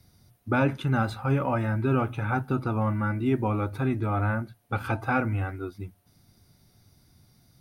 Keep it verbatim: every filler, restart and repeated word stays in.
بلکه نسل‌های آینده را که حتی توانمندی بالاتری دارند به خطر می‌اندازیم.